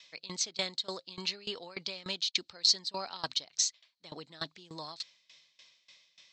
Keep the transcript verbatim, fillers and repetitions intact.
for incidental injury or damage to persons or objects that would not be lawful